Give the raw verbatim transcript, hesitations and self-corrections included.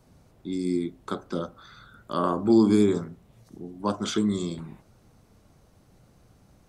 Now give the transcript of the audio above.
и как-то а, был уверен в отношении